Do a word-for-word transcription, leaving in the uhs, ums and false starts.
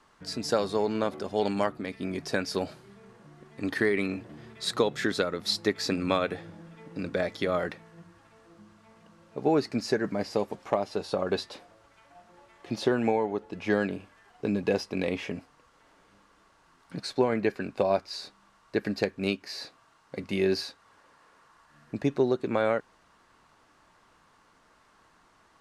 Since I was old enough to hold a mark-making utensil and creating sculptures out of sticks and mud in the backyard, I've always considered myself a process artist, concerned more with the journey than the destination, exploring different thoughts, different techniques, ideas. When people look at my art,